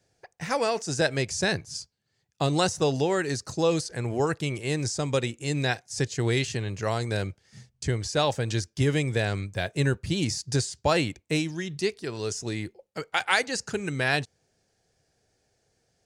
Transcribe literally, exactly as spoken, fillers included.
How else does that make sense? Unless the Lord is close and working in somebody in that situation and drawing them to himself and just giving them that inner peace despite a ridiculously, I, I just couldn't imagine